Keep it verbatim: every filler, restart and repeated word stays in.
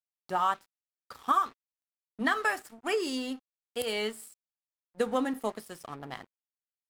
dot com. Number three is the woman focuses on the man.